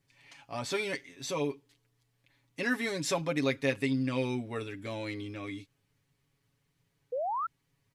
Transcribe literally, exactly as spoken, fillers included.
Uh, so, you know, so interviewing somebody like that, they know where they're going, you know, you,